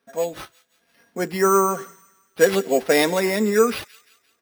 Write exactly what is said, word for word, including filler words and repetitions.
with your physical family and your